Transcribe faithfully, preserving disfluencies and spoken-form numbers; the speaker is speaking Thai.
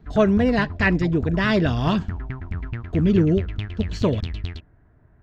คนไม่รักกันจะอยู่กันได้เหรอกูไม่รู้ทุกโสด